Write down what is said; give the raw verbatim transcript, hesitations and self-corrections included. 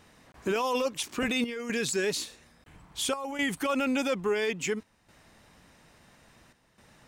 It all looks pretty new, does this? So we've gone under the bridge and